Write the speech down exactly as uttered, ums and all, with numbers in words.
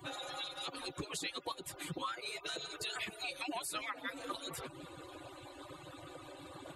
كشطت وإذا الجحيم سعرت